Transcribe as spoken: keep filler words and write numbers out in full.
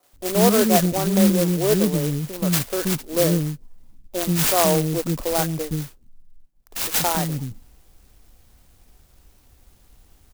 in order that one may live worthily, he must first live and so with collective society.